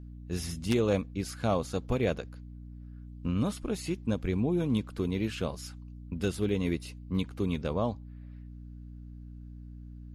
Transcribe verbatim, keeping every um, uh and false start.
«Сделаем из хаоса порядок». Но спросить напрямую никто не решался. Дозволения ведь никто не давал.